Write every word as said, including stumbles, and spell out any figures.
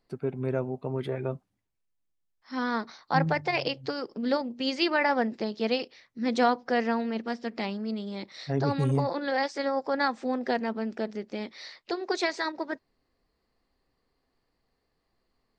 तो फिर मेरा वो कम हो जाएगा। हाँ, और पता है एक हम्म। तो लोग बिज़ी बड़ा बनते हैं कि अरे! मैं जॉब कर रहा हूँ, मेरे पास तो टाइम ही नहीं है। टाइम तो ही हम नहीं उनको है। उन लो ऐसे लोगों को ना फ़ोन करना बंद कर देते हैं। तुम कुछ ऐसा हमको बत